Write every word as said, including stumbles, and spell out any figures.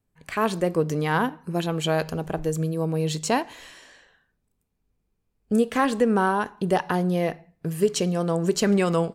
każdego dnia, uważam, że to naprawdę zmieniło moje życie, nie każdy ma idealnie wycienioną, wyciemnioną